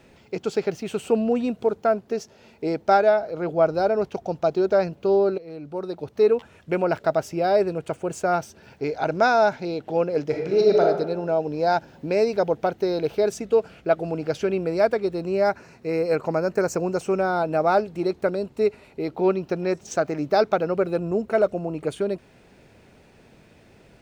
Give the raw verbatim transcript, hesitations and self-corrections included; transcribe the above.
Estos ejercicios son muy importantes eh, para resguardar a nuestros compatriotas en todo el, el borde costero. Vemos las capacidades de nuestras Fuerzas eh, Armadas eh, con el despliegue para tener una unidad médica por parte del Ejército, la comunicación inmediata que tenía eh, el comandante de la segunda zona naval directamente eh, con internet satelital para no perder nunca la comunicación.